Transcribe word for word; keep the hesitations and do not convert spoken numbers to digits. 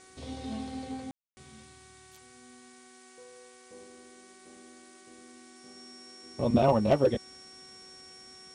Well, now or never.